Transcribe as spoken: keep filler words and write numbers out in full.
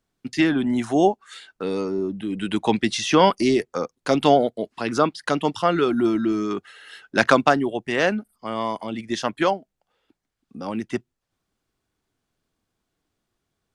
le niveau euh, de, de, de compétition. Et euh, quand on, on, par exemple, quand on prend le, le, le, la campagne européenne en, en Ligue des Champions, ben on était